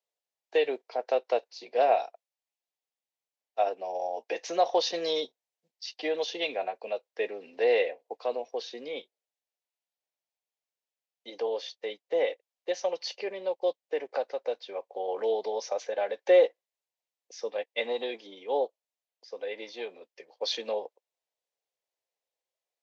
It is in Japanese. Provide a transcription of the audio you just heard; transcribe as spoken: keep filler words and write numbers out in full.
てる方たちが、あの、別な星に地球の資源がなくなってるんで、他の星に移動していて、で、その地球に残ってる方たちはこう、労働させられて、そのエネルギーを、そのエリジウムっていう星の